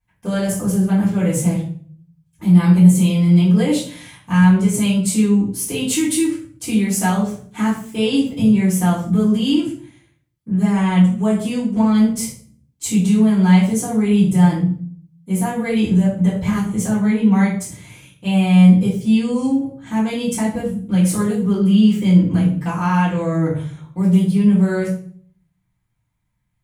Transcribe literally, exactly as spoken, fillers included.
Todas las cosas van a florecer. And now I'm going to say it in English. I'm just saying to stay true to, to yourself. Have faith in yourself. Believe that what you want to do in life is already done. It's already, the, the path is already marked. And if you have any type of like sort of belief in like God or or the universe,